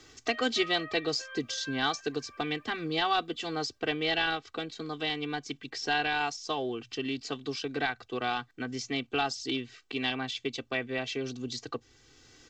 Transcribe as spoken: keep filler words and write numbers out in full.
Tego dziewiątego stycznia, z tego co pamiętam, miała być u nas premiera w końcu nowej animacji Pixara Soul, czyli Co w duszy gra, która na Disney Plus i w kinach na świecie pojawiła się już dwudziestego